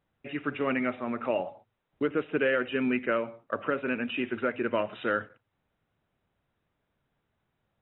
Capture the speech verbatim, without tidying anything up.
Thank you for joining us on the call. With us today are Jim Lico, our President and Chief Executive Officer,